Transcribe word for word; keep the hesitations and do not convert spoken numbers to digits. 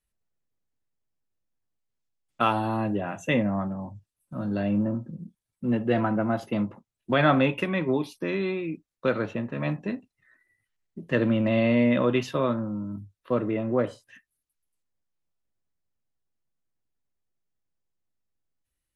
Ah, ya, sí, no, no. Online ne- demanda más tiempo. Bueno, a mí que me guste, pues recientemente terminé Horizon Forbidden West.